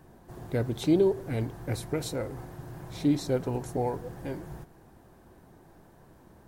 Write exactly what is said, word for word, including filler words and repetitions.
Cappuccino and espresso, she settled for an